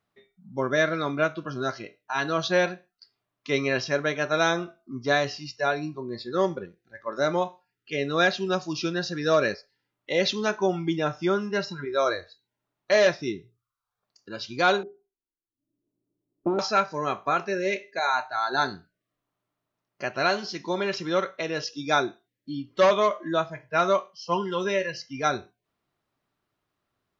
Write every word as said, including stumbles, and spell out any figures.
volver a renombrar tu personaje, a no ser que en el server catalán ya existe alguien con ese nombre. Recordemos que no es una fusión de servidores, es una combinación de servidores. Es decir, el Esquigal pasa a formar parte de Catalán. Catalán se come el servidor El Esquigal y todo lo afectado son lo de El Esquigal.